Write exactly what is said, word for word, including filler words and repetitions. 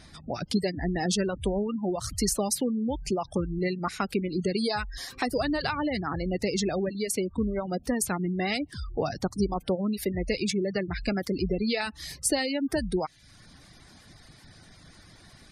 مؤكدا أن أجال الطعون هو اختصاص مطلق للمحاكم الإدارية، حيث أن الإعلان عن النتائج الأولية سيكون يوم التاسع من ماي، وتقديم الطعون في النتائج لدى المحكمة الإدارية سيمتد